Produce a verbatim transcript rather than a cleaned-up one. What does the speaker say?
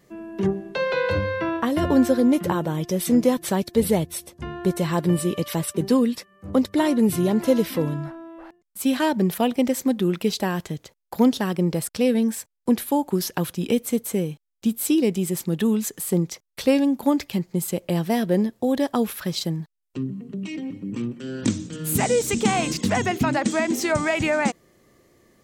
Alle unsere Mitarbeiter sind derzeit besetzt. Bitte haben Sie etwas Geduld und bleiben Sie am Telefon. Sie haben folgendes Modul gestartet: Grundlagen des Clearings und Fokus auf die E C C. Die Ziele dieses Moduls sind Clearing-Grundkenntnisse erwerben oder auffrischen. Salut, c'est Kate, très belle fin d'après-midi sur Radio A.